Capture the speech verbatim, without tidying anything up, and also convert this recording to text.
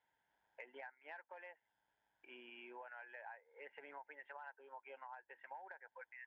el día miércoles y bueno, ese mismo fin de semana tuvimos que irnos al T C Moura, que fue el fin de